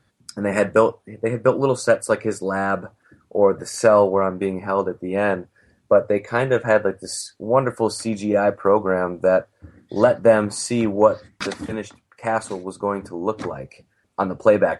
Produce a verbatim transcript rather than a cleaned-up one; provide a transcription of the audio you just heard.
and they had built they had built little sets like his lab or the cell where I'm being held at the end, but they kind of had like this wonderful C G I program that let them see what the finished castle was going to look like on the playback